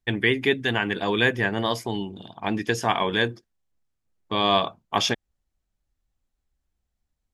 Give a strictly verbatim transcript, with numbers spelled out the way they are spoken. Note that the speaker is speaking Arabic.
كان بعيد جدا عن الأولاد، يعني أنا أصلا عندي تسع أولاد. فعشان